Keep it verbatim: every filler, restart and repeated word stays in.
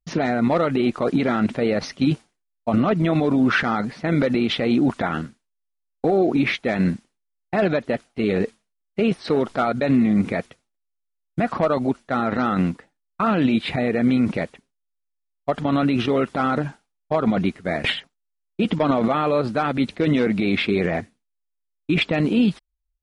Izrael maradéka iránt fejez ki, a nagy nyomorúság szenvedései után. Ó Isten, elvetettél, szétszórtál bennünket, megharagudtál ránk, állíts helyre minket. hatvanadik Zsoltár, harmadik vers. Itt van a válasz Dávid könyörgésére. Isten így